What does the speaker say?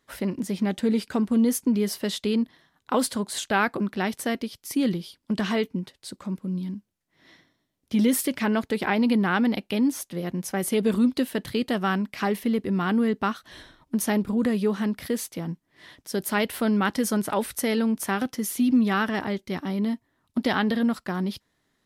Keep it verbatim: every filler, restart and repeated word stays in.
finden sich natürlich Komponisten, die es verstehen, ausdrucksstark und gleichzeitig zierlich, unterhaltend zu komponieren. Die Liste kann noch durch einige Namen ergänzt werden. Zwei sehr berühmte Vertreter waren Carl Philipp Emanuel Bach und sein Bruder Johann Christian. Zur Zeit von Matthesons Aufzählung zarte sieben Jahre alt der eine und der andere noch gar nicht.